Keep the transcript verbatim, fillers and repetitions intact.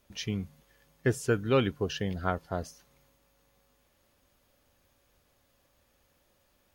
چین استدلالی پشت این حرف هست.